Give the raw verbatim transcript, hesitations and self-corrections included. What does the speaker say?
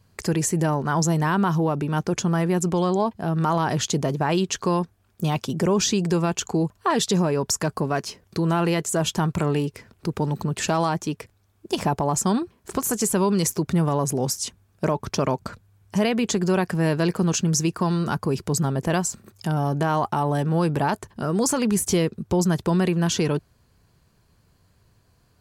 ktorý si dal naozaj námahu, aby ma to čo najviac bolelo, mala ešte dať vajíčko, nejaký grošík do vačku a ešte ho aj obskakovať. Tu naliať za štamprlík, tu ponúknuť šalátik. Nechápala som. V podstate sa vo mne stupňovala zlosť. Rok čo rok. Hrebíček do rakve veľkonočným zvykom, ako ich poznáme teraz, dal ale môj brat. Museli by ste poznať pomery v našej rodine.